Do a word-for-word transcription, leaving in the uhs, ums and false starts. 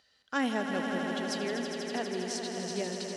I have no privileges here, at least as yet.